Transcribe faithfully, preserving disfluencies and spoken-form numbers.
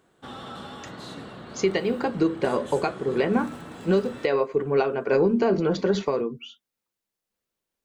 Si teniu cap dubte o cap problema, no dubteu a formular una pregunta als nostres fòrums.